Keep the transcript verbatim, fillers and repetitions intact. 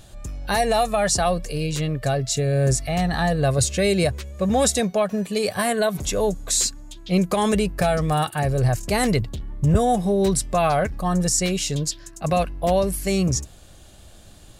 I love our South Asian cultures and I love Australia. But most importantly, I love jokes. In Comedy Karma, I will have candid, no holds barred conversations about all things.